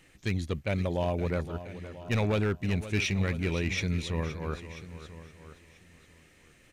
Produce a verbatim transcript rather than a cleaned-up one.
things to bend the law, whatever, you know, whether it be in fishing regulations or, or